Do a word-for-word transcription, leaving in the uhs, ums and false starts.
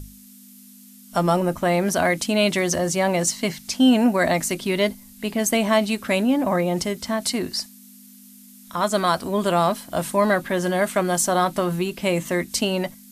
Among the claims are teenagers as young as fifteen were executed because they had Ukrainian-oriented tattoos. Azamat Uldurov, a former prisoner from the Saratov V K thirteen,